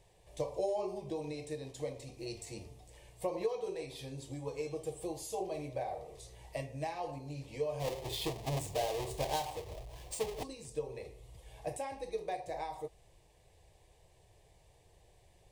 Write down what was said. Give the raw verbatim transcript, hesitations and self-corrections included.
to all who donated in twenty eighteen. From your donations, we were able to fill so many barrels, and now we need your help to ship these barrels to Africa. So please donate. A time to give back to Africa.